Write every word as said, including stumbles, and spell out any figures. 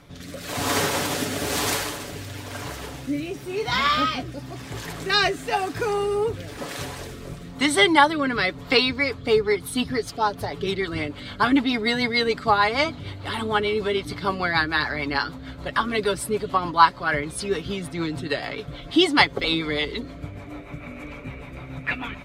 Did you see that? That was so cool. This is another one of my favorite, favorite secret spots at Gatorland. I'm gonna be really, really quiet. I don't want anybody to come where I'm at right now. But I'm gonna go sneak up on Blackwater and see what he's doing today. He's my favorite. Come on.